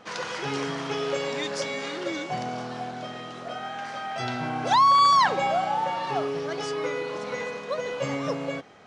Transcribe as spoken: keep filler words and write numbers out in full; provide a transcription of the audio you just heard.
You too. Woo!